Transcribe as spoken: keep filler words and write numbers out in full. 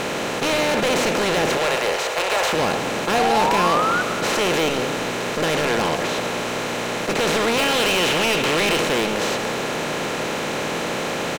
Yeah, basically that's what it is. And guess what? I walk out saving nine hundred dollars. Because the reality is we agree to things